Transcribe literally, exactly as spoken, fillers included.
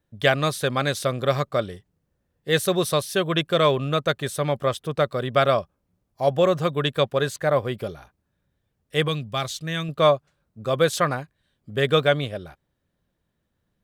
ଜ୍ଞାନ ସେମାନେ ସଂଗ୍ରହ କଲେ, ଏସବୁ ଶସ୍ୟଗୁଡ଼ିକର ଉନ୍ନତ କିସମ ପ୍ରସ୍ତୁତ କରିବାର ଅବରୋଧଗୁଡ଼ିକ ପରିଷ୍କାର ହୋଇଗଲା, ଏବଂ ବାର୍ଷ୍ଣେୟଙ୍କ ଗବେଷଣା ବେଗଗାମୀ ହେଲା ।